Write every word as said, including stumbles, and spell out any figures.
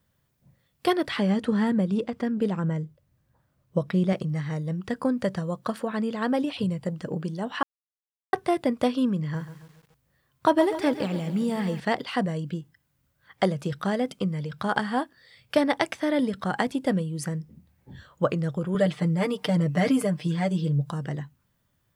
كانت حياتها مليئة بالعمل، وقيل إنها لم تكن تتوقف عن العمل حين تبدأ باللوحة حتى تنتهي منها. قابلتها الإعلامية هيفاء الحبايبي التي قالت إن لقاءها كان أكثر اللقاءات تميزاً، وإن غرور الفنان كان بارزاً في هذه المقابلة.